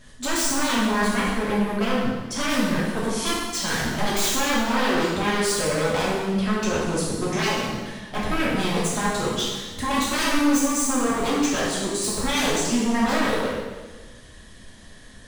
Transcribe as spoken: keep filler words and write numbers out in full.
Just reinforcement for Invergame, telling her for the fifth time an extraordinarily dire story about an encounter of his with the dragon, apparently in its cottage, to which Gavin was listening with interest which surprised even the murderer.